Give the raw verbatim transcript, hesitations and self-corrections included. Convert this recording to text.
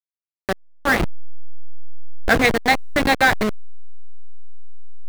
Okay, the next thing I got is